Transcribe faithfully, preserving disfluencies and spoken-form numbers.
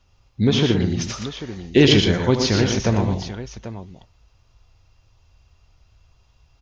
Monsieur le ministre, et je vais retirer cet amendement.